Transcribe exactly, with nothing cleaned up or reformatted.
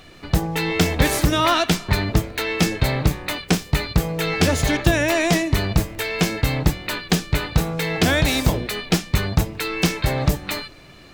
It's not yesterday anymore.